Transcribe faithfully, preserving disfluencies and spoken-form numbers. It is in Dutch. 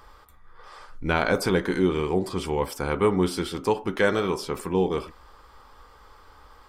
Na ettelijke uren rondgezworven te hebben, moesten ze toch bekennen dat ze verloren